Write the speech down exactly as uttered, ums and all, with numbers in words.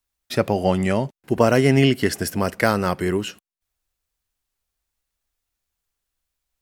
από γονιό που παράγει ενήλικες συναισθηματικά ανάπηρους.